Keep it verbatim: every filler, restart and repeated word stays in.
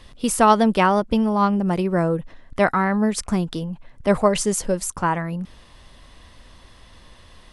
He saw them galloping along the muddy road, their armors clanking, their horses' hoofs clattering.